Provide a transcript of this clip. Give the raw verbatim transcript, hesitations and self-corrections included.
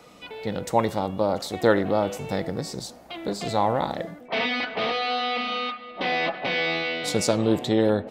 you know, twenty-five bucks or thirty bucks and thinking, this is, this is all right. Since I moved here,